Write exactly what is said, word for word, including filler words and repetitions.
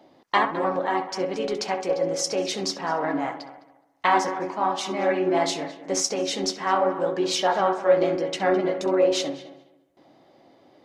Abnormal activity detected in the station's power net. As a precautionary measure, the station's power will be shut off for an indeterminate duration.